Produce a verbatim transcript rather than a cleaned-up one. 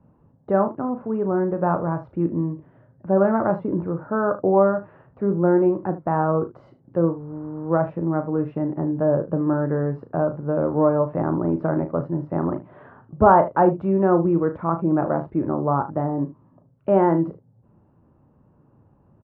don't know if we learned about Rasputin, if I learned about Rasputin through her or through learning about the Russian Revolution and the, the murders of the royal family, Tsar Nicholas and his family. But I do know we were talking about Rasputin a lot then. And